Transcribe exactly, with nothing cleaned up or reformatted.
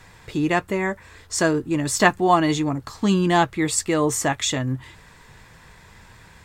peed up there. So, you know, step one is you want to clean up your skills section.